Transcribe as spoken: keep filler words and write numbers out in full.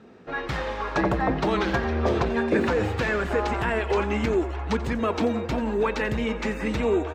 The first time I said I only you. Mutima boom boom, what I need is you.